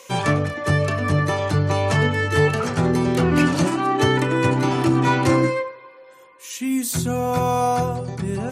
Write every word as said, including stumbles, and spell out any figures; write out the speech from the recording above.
She saw